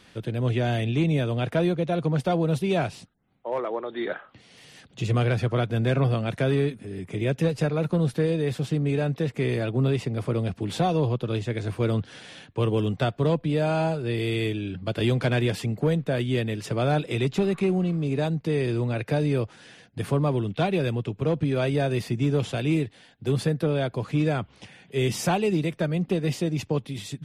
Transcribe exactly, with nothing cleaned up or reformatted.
Lo tenemos ya en línea. Don Arcadio, ¿qué tal? ¿Cómo está? Buenos días. Hola, buenos días. Muchísimas gracias por atendernos, don Arcadio. Eh, quería charlar con usted de esos inmigrantes que algunos dicen que fueron expulsados, otros dicen que se fueron por voluntad propia, del Batallón Canarias cincuenta allí en el Cebadal. El hecho de que un inmigrante, don Arcadio, de forma voluntaria, de motu propio, haya decidido salir de un centro de acogida, eh, ¿sale directamente de ese disposi-